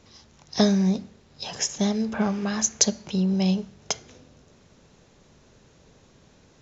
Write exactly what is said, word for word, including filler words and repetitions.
An example must be made.